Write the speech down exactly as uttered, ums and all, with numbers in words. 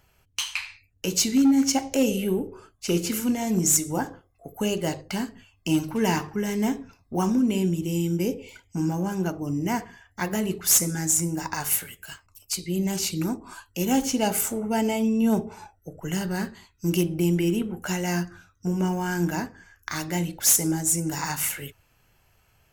Ekibiina kya A U kye kivunaanyizibwa ku kwegatta enkulaakulana wamu n'emirembe mu mawanga gonna agali ku Ssemazinga Africa. Ekibiina kino era kirafuubana nnyo okulaba ng'eddembe libukala mu mawanga agali ku Ssemazinga Africa.